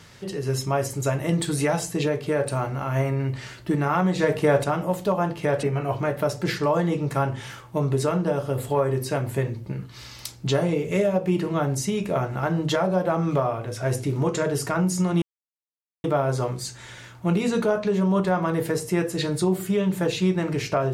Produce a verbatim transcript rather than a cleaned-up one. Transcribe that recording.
Es ist meistens ein enthusiastischer Kirtan, ein dynamischer Kirtan, oft auch ein Kirtan, den man auch mal etwas beschleunigen kann, um besondere Freude zu empfinden. Jai, Ehrerbietung an Sieg an, an Jagadamba, das heißt die Mutter des ganzen Universums. Und diese göttliche Mutter manifestiert sich in so vielen verschiedenen Gestalten.